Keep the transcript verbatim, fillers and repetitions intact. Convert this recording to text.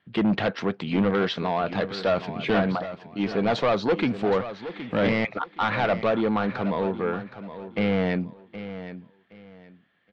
get in touch with the universe and all that type of stuff and sure. find my peace. And that's what I was looking for. Right. And I had a buddy of mine come over and